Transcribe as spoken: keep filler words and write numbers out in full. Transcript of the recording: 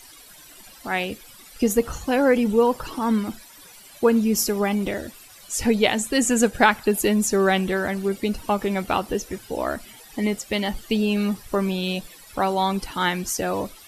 right? Because the clarity will come when you surrender. So yes, this is a practice in surrender, and we've been talking about this before, and it's been a theme for me for a long time. So